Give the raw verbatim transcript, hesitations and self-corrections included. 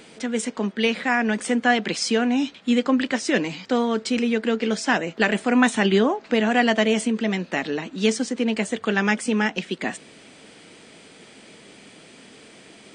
Muchas veces compleja, no exenta de presiones y de complicaciones. Todo Chile yo creo que lo sabe. La reforma salió, pero ahora la tarea es implementarla y eso se tiene que hacer con la máxima eficacia.